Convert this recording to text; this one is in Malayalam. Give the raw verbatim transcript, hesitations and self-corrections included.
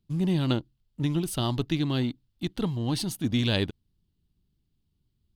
എങ്ങനെയാണ് നിങ്ങൾ സാമ്പത്തികമായി ഇത്ര മോശം സ്ഥിതിയിലായത്?